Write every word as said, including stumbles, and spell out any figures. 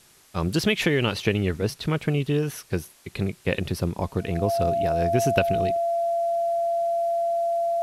Um, just make sure you're not straining your wrist too much when you do this, because it can get into some awkward angles. So yeah, like this is definitely